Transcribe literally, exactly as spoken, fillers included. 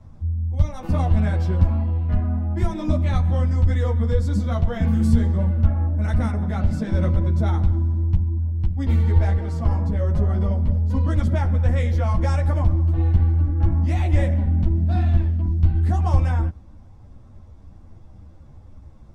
Well, I'm talking at you. Be on the lookout for a new video for this. This is our brand new single. And I kind of forgot to say that up at the top. We need to get back into song territory, though. So bring us back with the haze, y'all. Got it? Come on. Yeah, yeah. Hey. Come on now.